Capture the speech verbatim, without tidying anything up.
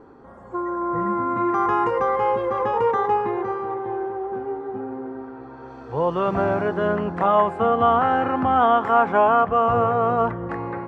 Бұл өмірдің таусылар ма ғажабы,